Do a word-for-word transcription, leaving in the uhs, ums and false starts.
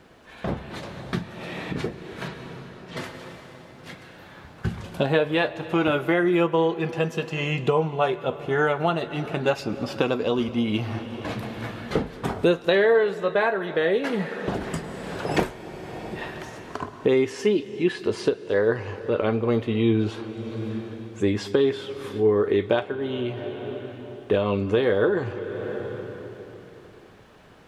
I have yet to put a variable intensity dome light up here. I want it incandescent instead of L E D. There's the battery bay. A seat used to sit there, but I'm going to use the space for a battery down there.